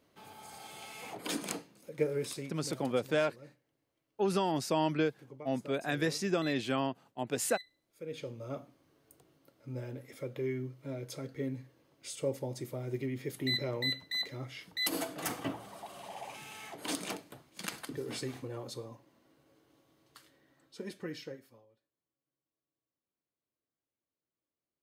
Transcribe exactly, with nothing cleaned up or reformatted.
C'est ce qu'on veut faire. Osons ensemble, on peut investir dans les gens, on peut ça. Finish on that, and then if I do uh, type in twelve forty-five, they give you fifteen pound cash. You've got the receipt coming out as well. So it's pretty straightforward.